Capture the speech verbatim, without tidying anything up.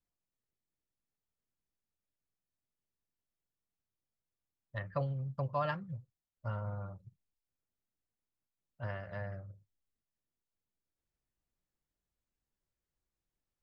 À, không không khó lắm. À, à, à,